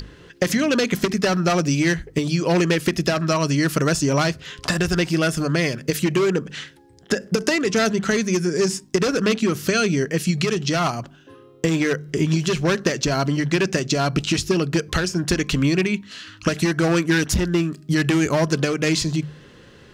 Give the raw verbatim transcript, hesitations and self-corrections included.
If you're only making fifty thousand dollars a year and you only make fifty thousand dollars a year for the rest of your life, that doesn't make you less of a man. If you're doing the, the, the thing that drives me crazy is, is it doesn't make you a failure if you get a job and you're and you just work that job and you're good at that job, but you're still a good person to the community. Like you're going, you're attending, you're doing all the donations you